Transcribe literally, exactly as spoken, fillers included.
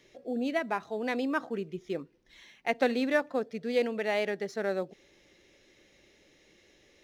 unidas bajo una misma jurisdicción. Estos libros constituyen un verdadero tesoro documento